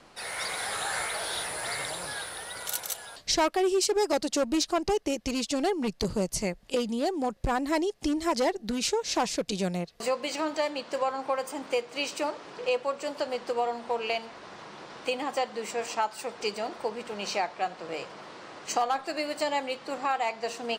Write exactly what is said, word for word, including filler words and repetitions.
সরকারি হিসেবে গত চব্বিশ ঘন্টায় তেত্রিশ জনের মৃত্যু হয়েছে। এই নিয়ে মোট প্রাণহানি তিন হাজার দুইশো সাতষট্টি জনের। চব্বিশ ঘন্টায় মৃত্যুবরণ করেছেন তেত্রিশ জন। এ পর্যন্ত মৃত্যুবরণ করলেন তিন হাজার দুইশো সাতষট্টি জন কোভিড উনিশে আক্রান্ত হয়ে। শনাক্ত বিবেচনায় মৃত্যুর হার এক দশমিক